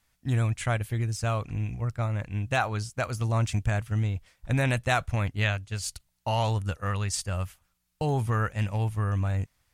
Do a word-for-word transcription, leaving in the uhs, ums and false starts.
you know, try to figure this out and work on it. And that was that was the launching pad for me. And then at that point, yeah, just all of the early stuff over and over. My